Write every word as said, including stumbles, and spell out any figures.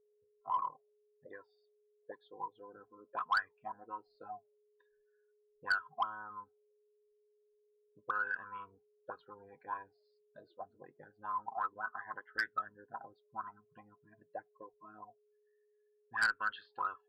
uh, I guess, pixels or whatever that my camera does, so, yeah, um, but, I mean, that's really it, guys. I just wanted to let you guys know. I went, I had a trade binder that I was planning on putting up. I had a deck profile. I had a bunch of stuff,